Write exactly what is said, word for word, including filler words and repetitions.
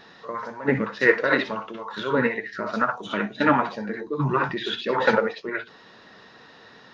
kaasneb mõnikord see, et välismaalt tuuakse suveniiriks kaasa nakkushaigus. Enamasti on tegu kõhu lahtisust ja oksendamist põhjust.